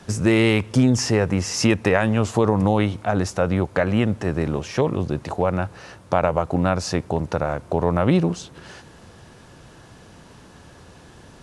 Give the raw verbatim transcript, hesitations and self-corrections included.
De quince a diecisiete años fueron hoy al Estadio Caliente de los Xolos de Tijuana para vacunarse contra coronavirus.